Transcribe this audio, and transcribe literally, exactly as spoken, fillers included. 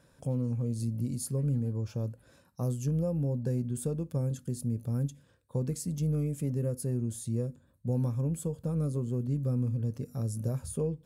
қонунҳои зидди исломӣ мебошад. аз ҷумла моддаи дусаду панҷ қисми панҷ кодекси ҷиноии Федератсияи Русия бо маҳрум сохтан аз озодӣ ба муҳлати аз даҳ сол